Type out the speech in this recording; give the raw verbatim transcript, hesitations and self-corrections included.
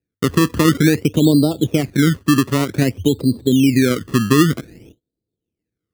It is time for us to come on that this afternoon. Stevie Clark textbook into the media today.